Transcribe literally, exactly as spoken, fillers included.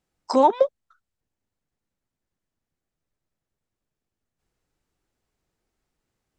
¿Cómo?